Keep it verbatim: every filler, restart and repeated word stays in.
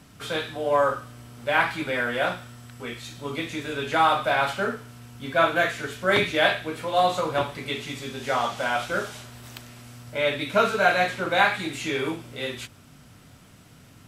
percent more vacuum area, which will get you through the job faster. You've got an extra spray jet, which will also help to get you through the job faster. And because of that extra vacuum shoe, it's